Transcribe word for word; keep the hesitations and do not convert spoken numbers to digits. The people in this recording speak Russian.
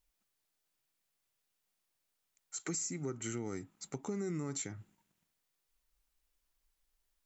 спасибо джой спокойной ночи